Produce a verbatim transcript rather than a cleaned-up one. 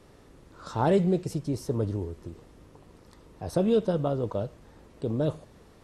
खारिज में किसी चीज़ से मजरूह होती है। ऐसा भी होता है बाज़ औक़ात कि मैं